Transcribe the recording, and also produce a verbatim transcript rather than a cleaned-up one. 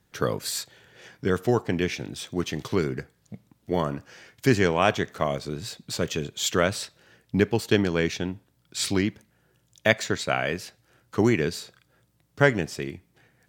trophs. There are four conditions, which include one, physiologic causes such as stress, nipple stimulation, sleep, exercise, coitus, pregnancy,